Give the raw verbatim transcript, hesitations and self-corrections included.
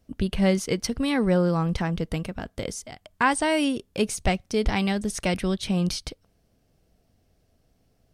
because it took me a really long time to think about this. As I expected, I know the schedule changed